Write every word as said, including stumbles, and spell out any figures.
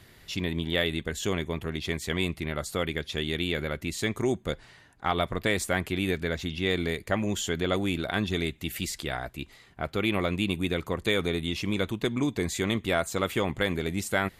Decine di migliaia di persone contro i licenziamenti nella storica acciaieria della ThyssenKrupp. Alla protesta anche i leader della C G I L Camusso e della U I L Angeletti fischiati. A Torino Landini guida il corteo delle diecimila tute blu, tensione in piazza, la FIOM prende le distanze